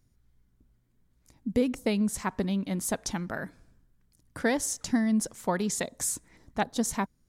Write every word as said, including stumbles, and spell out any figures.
Big things happening in September. Chris turns forty-six. That just happened